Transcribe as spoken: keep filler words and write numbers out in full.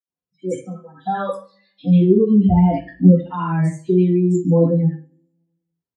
get someone else. And it really had with our series more than